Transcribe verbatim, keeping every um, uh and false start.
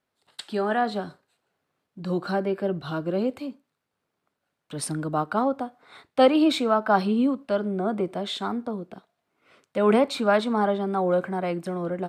क्यों राजा, धोखा देकर भाग रहे थे? प्रसंग बाका होता, तरीही शिवा काहीही उत्तर न देता शांत होता. तेवढ्यात शिवाजी महाराजांना ओळखणारा एक जण ओरडला,